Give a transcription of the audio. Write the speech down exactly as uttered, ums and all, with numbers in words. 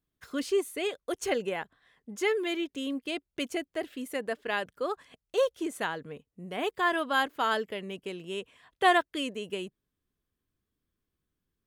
خوشی سے اچھل گیا جب میری ٹیم کے پچھتر فیصد افراد کو ایک ہی سال میں نئے کاروبار فعال کرنے کے لیے ترقی دی گئی۔